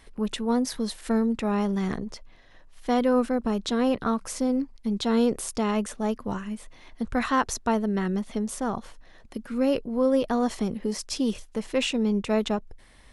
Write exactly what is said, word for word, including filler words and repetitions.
which once was firm dry land, fed over by giant oxen and giant stags likewise, and perhaps by the mammoth himself, the great woolly elephant whose teeth the fishermen dredge up